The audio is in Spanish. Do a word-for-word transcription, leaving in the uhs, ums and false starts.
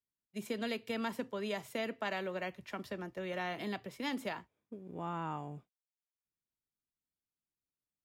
diciéndole qué más se podía hacer para lograr que Trump se mantuviera en la presidencia. Wow.